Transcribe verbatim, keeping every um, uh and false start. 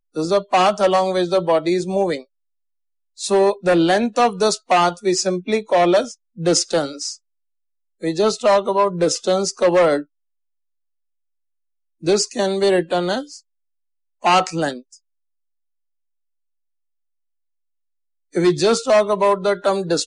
This is the path along which the body is moving. So the length of this path we simply call as distance. We just talk about distance covered. This can be written as path length. If we just talk about the term distance,